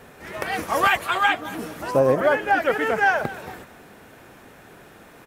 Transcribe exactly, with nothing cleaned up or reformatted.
Stay in.